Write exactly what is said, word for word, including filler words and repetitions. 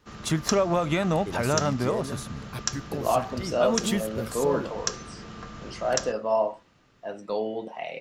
질투라고 하기엔 너무 발랄한데요. 썼습니다. They locked themselves in the gold hordes and tried to evolve as gold hay.